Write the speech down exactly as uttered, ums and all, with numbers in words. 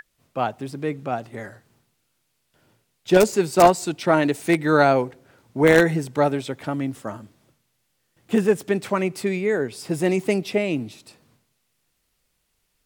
But, there's a big but here. Joseph's also trying to figure out where his brothers are coming from. Because it's been twenty-two years. Has anything changed?